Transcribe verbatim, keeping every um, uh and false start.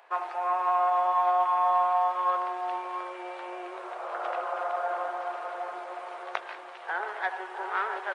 أم حسبتم أن